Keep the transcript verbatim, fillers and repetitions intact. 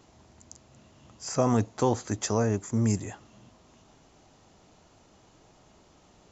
самый толстый человек в мире